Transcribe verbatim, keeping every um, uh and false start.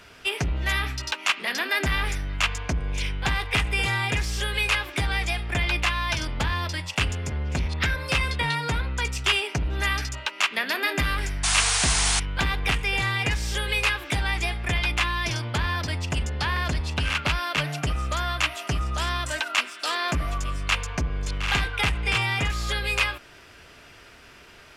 На-на-на-на. Пока ты орешь, у меня в голове пролетают бабочки. А мне до лампочки. На-на-на-на. Пока ты орешь, у меня в голове пролетают бабочки. Бабочки, бабочки, бабочки, бабочки, бабочки. Пока ты орешь, у меня...